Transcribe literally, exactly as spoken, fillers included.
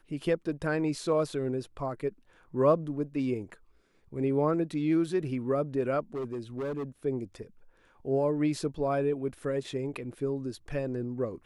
He kept a tiny saucer in his pocket, rubbed with the ink. When he wanted to use it, he rubbed it up with his wetted fingertip, or resupplied it with fresh ink and filled his pen and wrote.